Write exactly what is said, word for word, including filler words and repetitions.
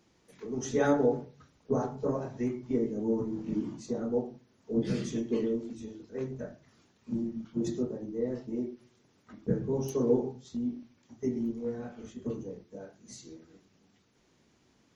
Non siamo quattro addetti ai lavori qui, siamo oltre centoventi centotrenta, quindi questo dà l'idea che il percorso lo si delinea, lo si progetta insieme.